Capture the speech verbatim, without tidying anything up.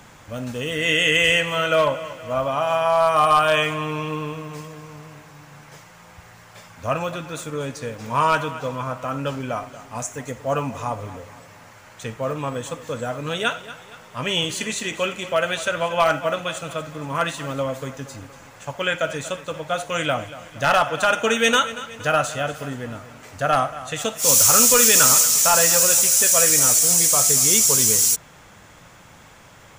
Vandemalo Vavaing ধর্মযুদ্ধ শুরু হয়েছে, মহাযুদ্ধ মহাতাণ্ডবলীলা আজ থেকে পরম ভাব হইল। সেই পরম ভাবে সত্য জাগরণ হইয়া আমি শ্রী শ্রী কল্কি পরমেশ্বর ভগবান পরম বৈষ্ণব সদ্গুরু মহারিষি মালবা কইতেছি, সকলের কাছে সত্য প্রকাশ করিলাম। যারা প্রচার করিবে না, যারা শেয়ার করিবে না, যারা সেই সত্য ধারণ করিবে না, তারা এই জগতে টিকতে পারবে না, কুম্ভি পাকে গিয়েই করিবে।